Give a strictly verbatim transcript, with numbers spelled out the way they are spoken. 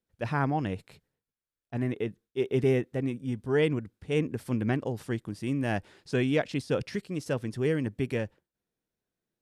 the harmonic, and then it, it, it, it then it, your brain would paint the fundamental frequency in there. So you actually sort of tricking yourself into hearing a bigger